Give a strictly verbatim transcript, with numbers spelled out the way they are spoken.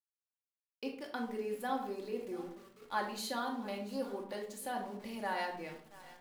ਇੱਕ ਅੰਗਰੇਜ਼ਾਂ ਵੇਲੇ ਦਿਓ ਆਲੀਸ਼ਾਨ ਮਹਿੰਗੇ ਹੋਟਲ ਚ ਸਾਨੂੰ ਠਹਿਰਾਇਆ ਗਿਆ.